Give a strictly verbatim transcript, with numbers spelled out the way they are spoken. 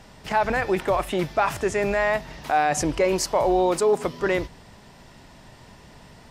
Cabinet, we've got a few BAFTAs in there, uh, some GameSpot awards, all for brilliant